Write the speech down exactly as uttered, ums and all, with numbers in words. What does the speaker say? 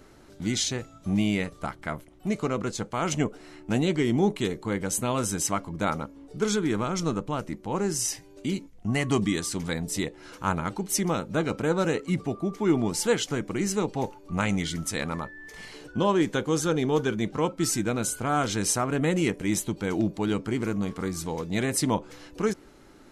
više nije takav. Niko ne obraća pažnju na njega i muke koje ga snalaze svakog dana. Državi je važno da plati porez i ne dobije subvencije, a nakupcima da ga prevare i pokupuju mu sve što je proizveo po najnižim cenama. Novi takozvani moderni propisi danas traže savremenije pristupe u poljoprivrednoj proizvodnji. Recimo, proizvodnji